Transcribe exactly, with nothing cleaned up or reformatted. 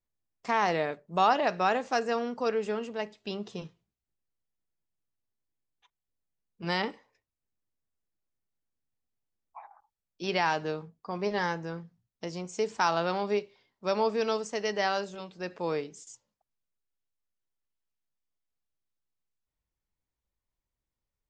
Cara, bora, bora fazer um corujão de Blackpink, né? Irado, combinado. A gente se fala. Vamos ouvir, vamos ouvir o novo C D delas junto depois.